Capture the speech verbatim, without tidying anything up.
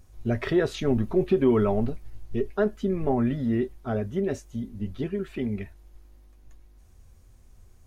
La création du comté de Hollande est intimement liée à la dynastie des Gerulfing.